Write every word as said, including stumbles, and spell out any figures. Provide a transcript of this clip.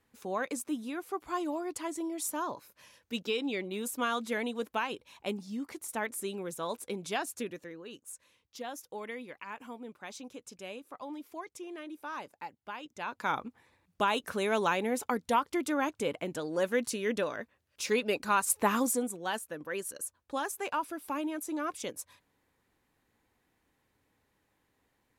twenty-four is the year for prioritizing yourself. Begin your new smile journey with Byte, and you could start seeing results in just two to three weeks. Just order your at-home impression kit today for only fourteen ninety-five at byte dot com. Byte Clear aligners are doctor-directed and delivered to your door. Treatment costs thousands less than braces. Plus, they offer financing options.